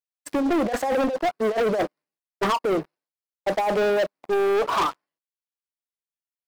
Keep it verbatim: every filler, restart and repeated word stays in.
screen पे इधर side में देखो, इधर इधर यहाँ पे बता दे आपको, हाँ